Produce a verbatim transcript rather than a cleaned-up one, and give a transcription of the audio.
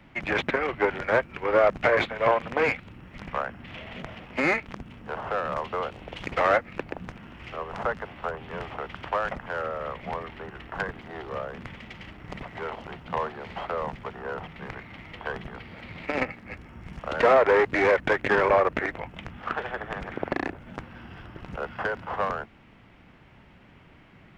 You just tell good or nothing without passing it on to me. Right. Hmm? Yes, sir, I'll do it. All right. Now, the second thing is that Clark uh, wanted me to tell you. I suggested he call you himself, but he asked me to tell you. God, Abe, you have to take care of a lot of people. That's Ted Soren.